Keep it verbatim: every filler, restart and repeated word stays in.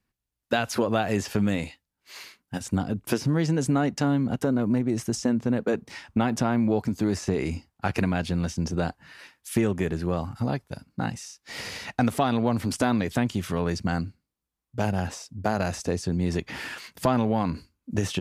That's what that is for me. That's not, for some reason it's nighttime. I don't know, maybe it's the synth in it, but nighttime walking through a city, I can imagine listening to that. Feel good as well. I like that. Nice. And the final one from Stanley. Thank you for all these, man. Badass, badass taste in music. Final one. This